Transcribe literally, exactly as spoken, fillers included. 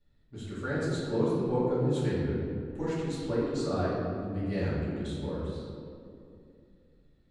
Mister Francis closed the book on his finger, pushed his plate aside, and began to discourse.